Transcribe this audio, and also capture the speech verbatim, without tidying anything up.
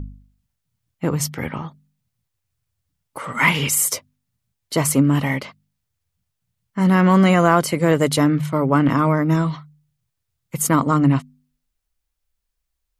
It was brutal. Christ, Jesse muttered. And I'm only allowed to go to the gym for one hour now. It's not long enough.